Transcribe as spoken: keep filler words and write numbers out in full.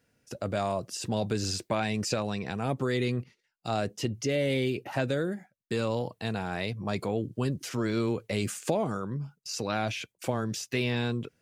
about small business buying, selling, and operating. Uh, today, Heather, Bill, and I, Michael, went through a farm slash farm stand